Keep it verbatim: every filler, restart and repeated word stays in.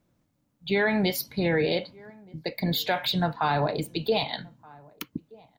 During this period, the construction of highways began.